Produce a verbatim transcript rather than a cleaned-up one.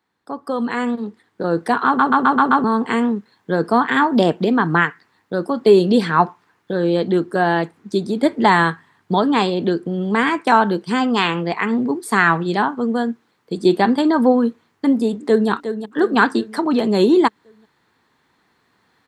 có cơm ăn, rồi có áo, áo, áo, áo, áo ngon ăn, rồi có áo đẹp để mà mặc, rồi có tiền đi học, rồi được uh, chị chỉ thích là mỗi ngày được má cho được hai ngàn rồi ăn bún xào gì đó vân vân, thì chị cảm thấy nó vui. Nên chị từ nhỏ từ nhỏ lúc nhỏ chị không bao giờ nghĩ là